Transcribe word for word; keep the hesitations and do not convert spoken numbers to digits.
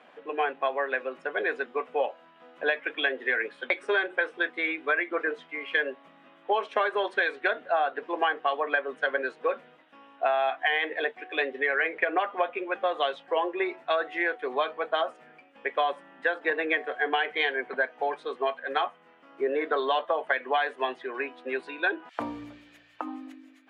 Diploma in Power Level seven. Is it good for electrical engineering? So excellent facility, very good institution. Course choice also is good. Uh, Diploma in Power Level seven is good. Uh, and electrical engineering. If you're not working with us, I strongly urge you to work with us, because just getting into M I T and into that course is not enough. You need a lot of advice once you reach New Zealand.